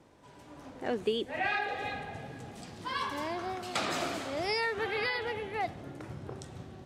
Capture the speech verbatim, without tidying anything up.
That was deep.